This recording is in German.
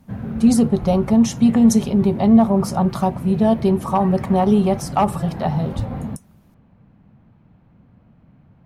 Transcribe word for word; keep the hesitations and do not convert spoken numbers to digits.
Diese Bedenken spiegeln sich in dem Änderungsantrag wider, den Frau McNally jetzt aufrechterhält.